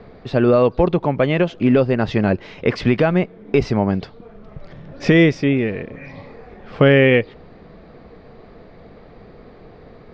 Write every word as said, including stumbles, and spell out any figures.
saludado por tus compañeros y los de Nacional. Explícame ese momento. Sí, sí, eh, fue